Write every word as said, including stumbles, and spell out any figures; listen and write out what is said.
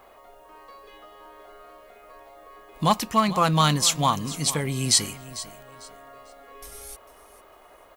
Multiplying by minus one is very easy.